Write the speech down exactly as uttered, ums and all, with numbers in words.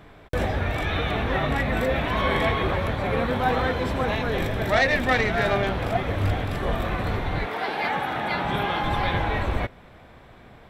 Right in front of you, gentlemen.